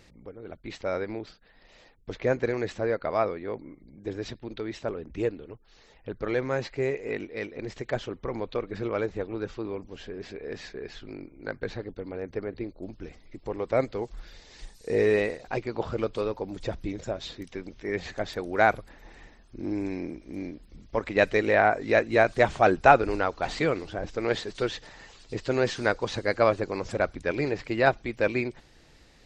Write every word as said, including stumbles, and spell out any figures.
bueno, de la pista de Ademuz, pues quieran tener un estadio acabado. Yo desde ese punto de vista lo entiendo, ¿no? El problema es que el, el, en este caso el promotor, que es el Valencia Club de Fútbol, pues es, es, es una empresa que permanentemente incumple y por lo tanto eh, hay que cogerlo todo con muchas pinzas y te, tienes que asegurar mmm, porque ya te le ha, ya, ya te ha faltado en una ocasión. O sea, esto no es esto es esto no es una cosa que acabas de conocer a Peter Lim, es que ya Peter Lim